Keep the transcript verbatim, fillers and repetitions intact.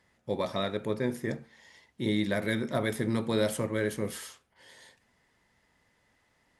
o bajadas de potencia y la red a veces no puede absorber esos,